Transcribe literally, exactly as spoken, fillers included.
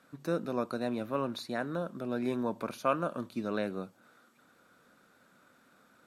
Junta de l'Acadèmia Valenciana de la Llengua persona en qui delega.